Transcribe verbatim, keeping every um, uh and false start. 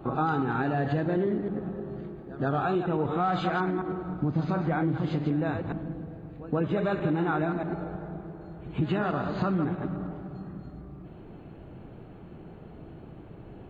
القرآن على جبل لرأيته خاشعا متصدعا من خشية الله. والجبل كما نعلم حجارة صمة،